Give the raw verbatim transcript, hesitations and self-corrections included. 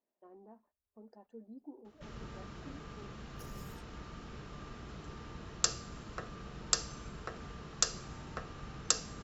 von Katholiken und Orthodoxen